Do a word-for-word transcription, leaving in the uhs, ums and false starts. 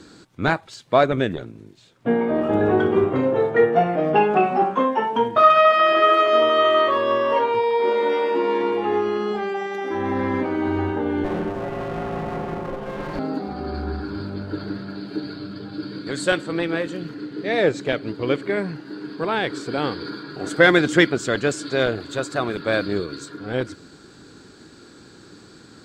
Maps by the Minions. You sent for me, Major? Yes, Captain Polifka. Relax, sit down. Well, spare me the treatment, sir. Just, uh, just tell me the bad news. It's